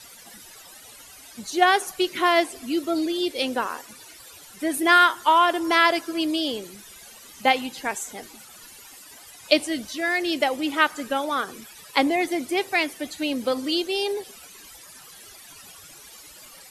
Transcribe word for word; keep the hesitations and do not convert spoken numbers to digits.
Just because you believe in God does not automatically mean that you trust him. It's a journey that we have to go on. And there's a difference between believing